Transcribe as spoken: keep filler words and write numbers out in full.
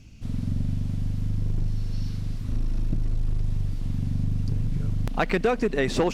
I conducted a social